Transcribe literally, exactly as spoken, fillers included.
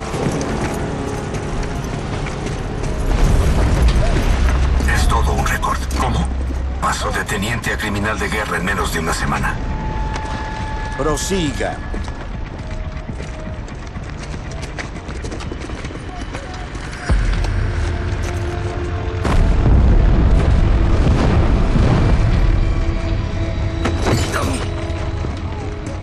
Es todo un récord. ¿Cómo? Paso de teniente a criminal de guerra en menos de una semana. Prosiga.